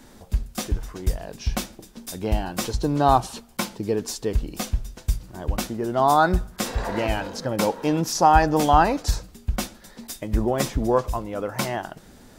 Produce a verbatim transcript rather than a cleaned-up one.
to the free edge. Again, just enough to get it sticky. All right, once you get it on, again, it's going to go inside the light, and you're going to work on the other hand.